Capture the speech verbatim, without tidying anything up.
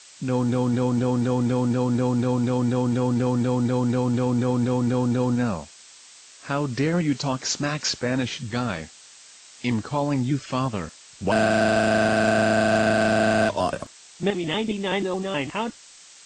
No no no no no no no no no no no no no no no no no no no no no no. How dare you talk smack, Spanish guy? I'm calling you father. Wow. Maybe ninety-nine oh nine. How